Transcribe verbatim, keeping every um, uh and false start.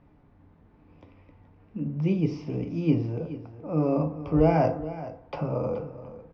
This is a Pratt